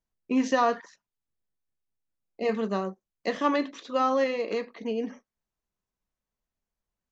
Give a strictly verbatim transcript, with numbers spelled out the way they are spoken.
exato, é verdade. É realmente Portugal é é pequenino.